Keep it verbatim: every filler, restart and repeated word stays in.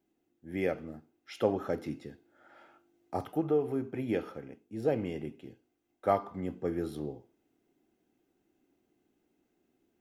Верно. Что вы хотите? Откуда вы приехали? Из Америки. Как мне повезло.